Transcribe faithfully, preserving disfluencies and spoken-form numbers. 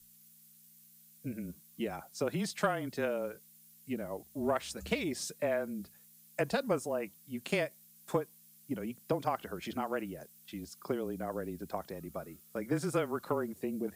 Mm-hmm. Yeah. So he's trying to, you know, rush the case, and and Tenma's like, you can't put, you know, you don't talk to her. She's not ready yet. She's clearly not ready to talk to anybody. Like, this is a recurring thing with